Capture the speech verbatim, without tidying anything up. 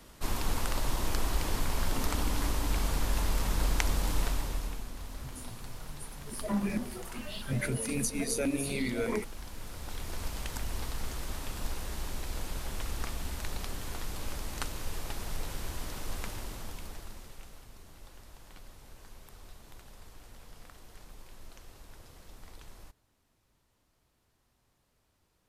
inshuti nziza ni nk'ibibabi